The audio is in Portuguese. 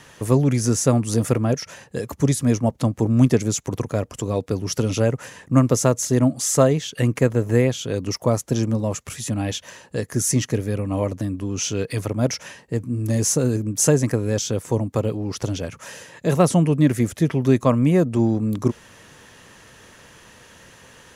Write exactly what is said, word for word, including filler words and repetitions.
valorização dos enfermeiros, que por isso mesmo optam por muitas vezes por trocar Portugal pelo estrangeiro. No ano passado saíram seis em cada dez dos quase três mil novos profissionais que se inscreveram na Ordem dos Enfermeiros. Seis em cada dez foram para o estrangeiro. A redação do Dinheiro Vivo, título de Economia do grupo